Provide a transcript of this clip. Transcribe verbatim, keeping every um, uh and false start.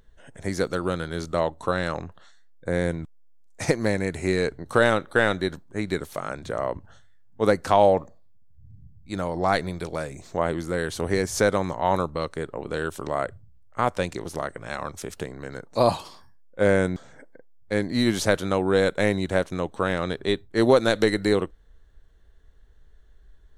and he's up there running his dog Crown, and and man, it hit. And Crown Crown did he did a fine job. Well, they called, you know, a lightning delay while he was there, so he had sat on the honor bucket over there for like I think it was like an hour and fifteen minutes. Oh, and and you just have to know Rhett, and you'd have to know Crown. It it, it wasn't that big a deal to.